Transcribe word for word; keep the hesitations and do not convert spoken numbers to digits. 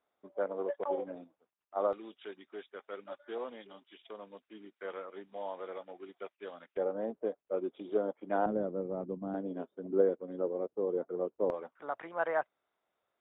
all'interno dello stabilimento. Alla luce di queste affermazioni non ci sono motivi per rimuovere la mobilitazione. Chiaramente la decisione finale avverrà domani in assemblea con i lavoratori a Crevalcore. La prima reazione